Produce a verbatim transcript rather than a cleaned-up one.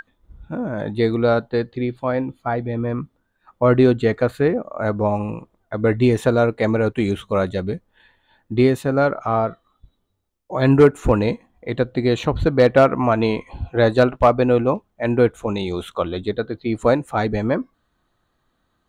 হ্যাঁ, যেগুলাতে three point five M M audio Jack আছে এবং আবার ডিএসএলআর ক্যামেরাও তো ইউজ করা যাবে। ডিএসএলআর আর অ্যান্ড্রয়েড ফোনে এটার থেকে সবচেয়ে বেটার মানে রেজাল্ট পাবেন হলো অ্যান্ড্রয়েড ফোনে ইউজ করলে, যেটাতে three point five M M